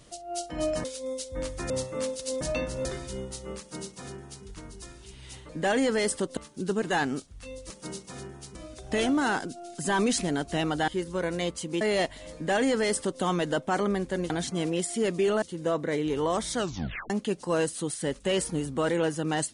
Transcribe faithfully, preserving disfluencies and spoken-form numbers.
Da li je vest o to... Dobar dan. Tema, zamišljena tema da izbora neće biti je da li je vest o tome da parlamentarni današnje emisije bila dobra ili loša, stranke koje su se tesno izborile za mesto